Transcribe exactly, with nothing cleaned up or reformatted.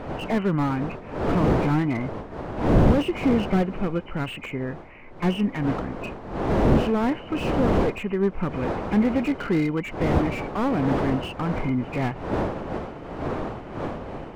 Evermond, called Darnay, was accused by the public prosecutor as an emigrant. His life was forfeit to the Republic under the decree which banished all emigrants on pain of death.